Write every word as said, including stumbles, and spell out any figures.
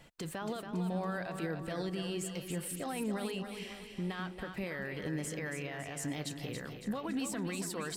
Develop, Develop more of your abilities if you're feeling really not prepared in this area as an educator. What would be some resources